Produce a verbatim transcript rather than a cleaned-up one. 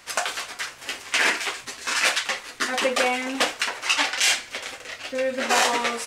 up again through the bubbles.